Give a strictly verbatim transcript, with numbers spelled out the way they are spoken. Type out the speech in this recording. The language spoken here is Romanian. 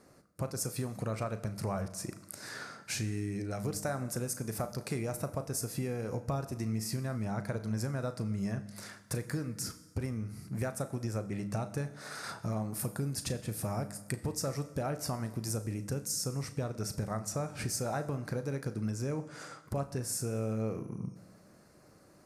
poate să fie o încurajare pentru alții. Și la vârsta aia am înțeles că de fapt, ok, asta poate să fie o parte din misiunea mea, care Dumnezeu mi-a dat-o mie, trecând prin viața cu dizabilitate, făcând ceea ce fac, că pot să ajut pe alți oameni cu dizabilități să nu-și piardă speranța și să aibă încredere că Dumnezeu poate să